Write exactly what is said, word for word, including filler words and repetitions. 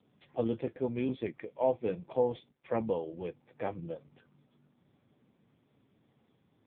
Political music often caused trouble with government.